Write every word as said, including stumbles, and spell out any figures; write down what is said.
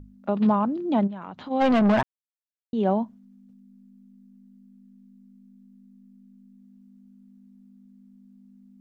Ờ, món nhỏ nhỏ thôi, mày muốn ăn nhiều?